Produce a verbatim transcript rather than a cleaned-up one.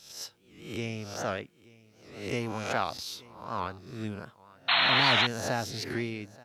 games like day one shops on Luna. Imagine Assassin's Creed